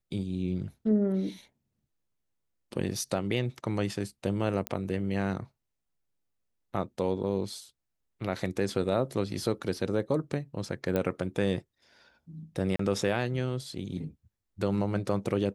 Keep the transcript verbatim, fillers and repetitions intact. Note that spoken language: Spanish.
Y Mm, pues también, como dices, tema de la pandemia a todos, la gente de su edad los hizo crecer de golpe, o sea que de repente tenían doce años y de un momento a otro ya